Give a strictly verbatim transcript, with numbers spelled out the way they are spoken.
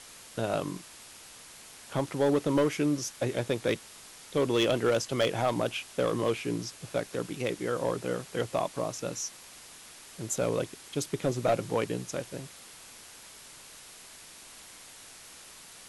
um, comfortable with emotions, I, I think they totally underestimate how much their emotions affect their behavior or their, their thought process. And so, like, it just becomes about avoidance, I think.